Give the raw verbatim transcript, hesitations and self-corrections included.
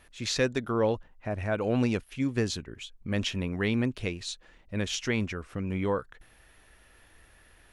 She said the girl had had only a few visitors, mentioning Raymond Case and a stranger from New York.